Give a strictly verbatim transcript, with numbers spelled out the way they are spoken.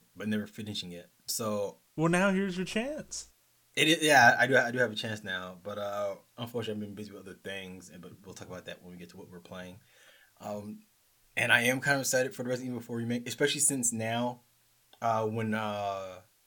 but never finishing it. So well, now here's your chance. It is, yeah, I do. I do have a chance now, but uh, unfortunately, I've been busy with other things. But we'll talk about that when we get to what we're playing. Um, and I am kind of excited for the Resident Evil four remake, especially since now, uh, when uh,